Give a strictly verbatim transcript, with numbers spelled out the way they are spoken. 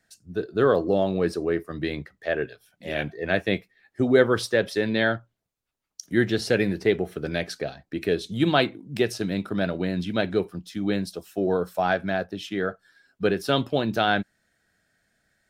th- they're a long ways away from being competitive. Yeah. And, and I think whoever steps in there, you're just setting the table for the next guy, because you might get some incremental wins. You might go from two wins to four or five, Matt, this year. But at some point in time,